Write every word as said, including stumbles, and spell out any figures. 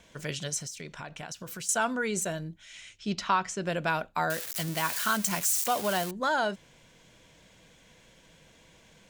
Revisionist History podcast, where for some reason he talks a bit about art in that context. But what I love